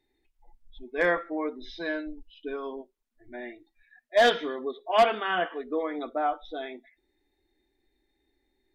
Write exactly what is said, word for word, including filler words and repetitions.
So therefore the sin still remains. Ezra was automatically going about saying,